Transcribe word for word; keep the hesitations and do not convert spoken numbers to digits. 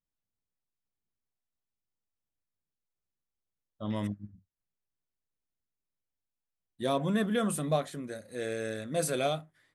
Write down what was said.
Tamam. Ya bu ne biliyor musun? Bak şimdi eee, mesela